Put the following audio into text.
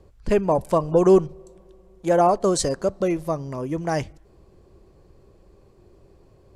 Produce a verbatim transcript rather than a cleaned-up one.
thêm một phần module. Do đó tôi sẽ copy phần nội dung này.